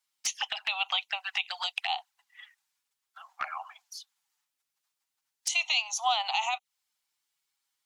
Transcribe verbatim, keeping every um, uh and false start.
that I would like them to take a look at. No, by all means. Two things. One, I have